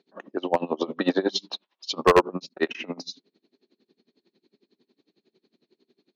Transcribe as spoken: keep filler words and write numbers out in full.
is one of the busiest suburban stations.